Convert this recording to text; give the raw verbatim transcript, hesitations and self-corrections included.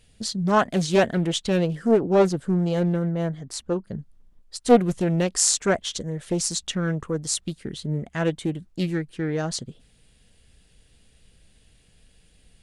not as yet understanding who it was of whom the unknown man had spoken, stood with their necks stretched and their faces turned toward the speakers in an attitude of eager curiosity.